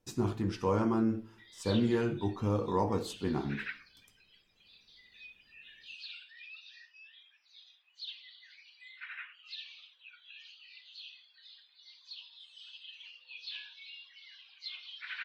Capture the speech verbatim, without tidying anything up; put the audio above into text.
ist nach dem Steuermann Samuel Booker Roberts benannt.